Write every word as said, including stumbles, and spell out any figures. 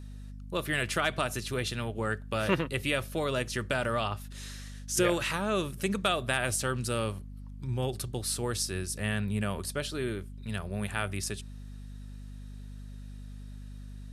Well, if you're in a tripod situation, it will work, but if you have four legs, you're better off. So yeah. have think about that as terms of multiple sources, and you know, especially you know when we have these situations.